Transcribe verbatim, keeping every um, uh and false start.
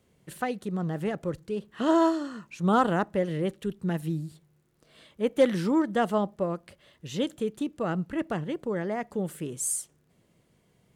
feuille qu'il m'en avait apporté. Ah, je m'en rappellerai toute ma vie. Était le jour d'avant Pâques. J'étais type à me préparer pour aller à Confesse.